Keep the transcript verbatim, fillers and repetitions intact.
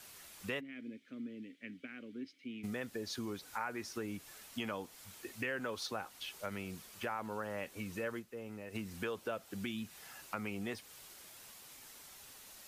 then having to come in and, and battle this team, Memphis, who is obviously, you know, they're no slouch. I mean, Ja Morant, he's everything that he's built up to be. I mean, this